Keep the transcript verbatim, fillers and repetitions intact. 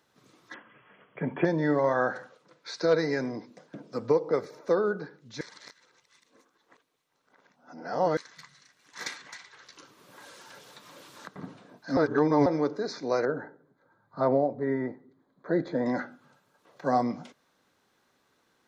Continue our study in the book of Third John. Now, and I go on with this letter. I won't be preaching from